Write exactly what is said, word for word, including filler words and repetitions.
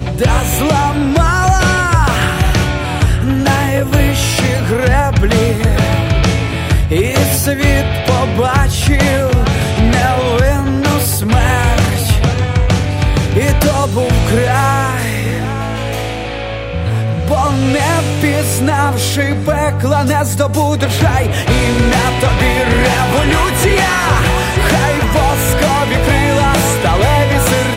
Та зламала найвищі греблі, і світ побачив невинну смерть. І то був край, бо не пізнавши пекла, не здобудеш рай. Ім'я тобі революція, хай воскові крила, сталеві серця.